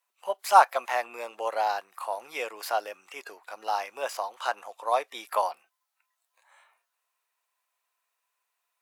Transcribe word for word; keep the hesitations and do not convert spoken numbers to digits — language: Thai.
พบซากกำแพงเมืองโบราณของเยรูซาเล็มที่ถูกทำลายเมื่อ สองพันหกร้อย ปีก่อน